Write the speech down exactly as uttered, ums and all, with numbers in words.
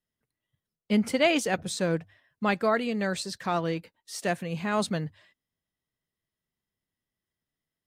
In today's episode, my Guardian Nurses colleague, Stephanie Hausman,